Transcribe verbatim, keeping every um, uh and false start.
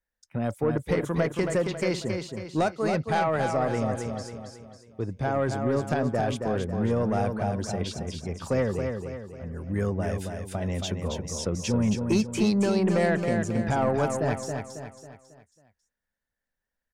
Can I afford to pay for my kids' education? Luckily, Empower has all the answers. With Empower's real-time dashboard and real live conversations, you get clarity on your real-life financial goals. So join eighteen million Americans and Empower What's Next.